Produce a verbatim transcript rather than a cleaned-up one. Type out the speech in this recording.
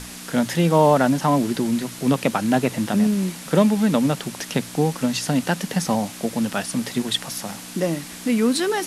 그런 트리거라는 상황을 우리도 운 없게 만나게 된다면 음. 그런 부분이 너무나 독특했고 그런 시선이 따뜻해서 꼭 오늘 말씀을 드리고 싶었어요. 네. 근데 요즘에